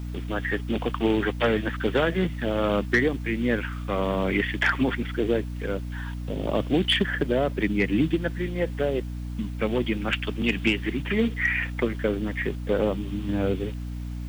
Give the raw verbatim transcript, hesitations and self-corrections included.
Значит, ну, как вы уже правильно сказали, берем пример, если так можно сказать, от лучших, да, премьер-лиги, например, да, и проводим наш турнир без зрителей, только, значит,